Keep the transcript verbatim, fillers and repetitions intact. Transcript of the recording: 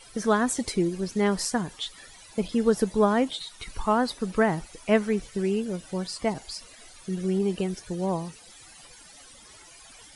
His lassitude was now such that he was obliged to pause for breath every three or four steps and lean against the wall.